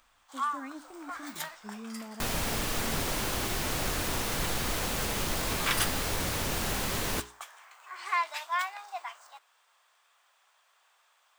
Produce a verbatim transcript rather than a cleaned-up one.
Is there anything I can do for you, madam? 아, 내가 하는 게 낫겠다.